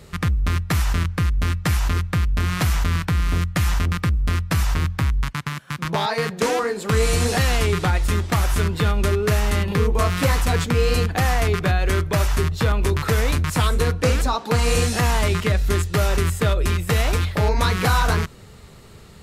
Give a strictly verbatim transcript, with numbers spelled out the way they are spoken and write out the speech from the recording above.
Buy a Doran's ring. Hey, buy two pots some jungle land. Blue buff can't touch me. Hey, better buff the jungle crate. Time to bait top lane. Hey, get first blood, it's so easy.